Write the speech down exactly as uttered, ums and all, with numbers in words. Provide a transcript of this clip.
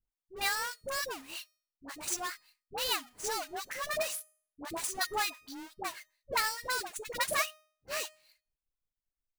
みょーのね。私はメヤの長横浜です。私の声が気に入ったらダウンロードしてください。はい。